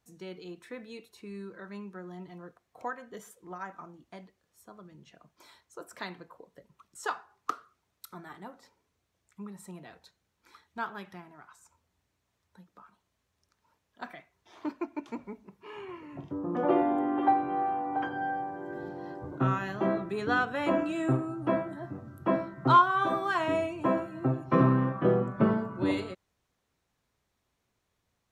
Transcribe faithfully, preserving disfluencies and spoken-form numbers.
did a tribute to Irving Berlin and recorded this live on the Ed Sullivan Show. So it's kind of a cool thing. So on that note, I'm going to sing it out. Not like Diana Ross, like Bonnie. Okay. I'll be loving you always.